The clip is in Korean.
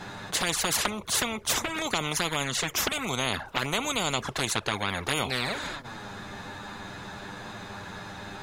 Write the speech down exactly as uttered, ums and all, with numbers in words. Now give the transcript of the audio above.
차에서 삼 층 청무감사관실 출입문에 안내문이 하나 붙어 있었다고 하는데요. 네.